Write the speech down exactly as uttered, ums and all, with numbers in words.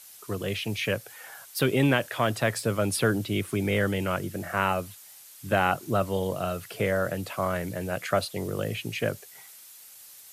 relationship. So in that context of uncertainty, if we may or may not even have that level of care and time and that trusting relationship,